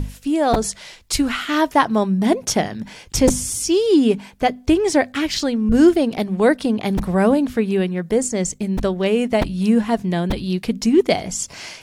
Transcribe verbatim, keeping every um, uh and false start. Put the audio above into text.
feels to have that momentum, to see that things are actually moving and working and growing for you in your business in the way that you have known that you could do this.